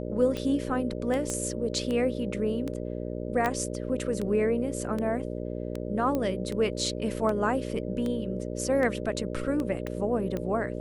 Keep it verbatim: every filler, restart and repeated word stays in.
Will he find bliss which here he dreamed, rest which was weariness on earth, knowledge which, if o'er life it beamed, served but to prove it void of worth?